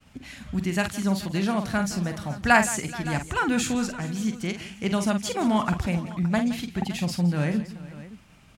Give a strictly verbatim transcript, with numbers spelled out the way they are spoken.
où des artisans sont déjà en train de se mettre en place et qu'il y a plein de choses à visiter. Et dans un petit moment, après une, une magnifique petite chanson de Noël,